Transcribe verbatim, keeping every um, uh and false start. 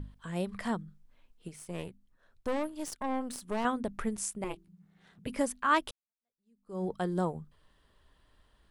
I am come, he said, throwing his arms round the prince's neck, because I cannot let you go alone.